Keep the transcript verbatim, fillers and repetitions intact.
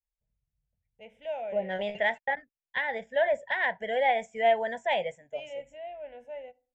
De Bueno, Flores. mientras tanto... Ah, de Flores. Ah, pero era de Ciudad de Buenos Aires Sí, de entonces. Ciudad de Buenos Aires.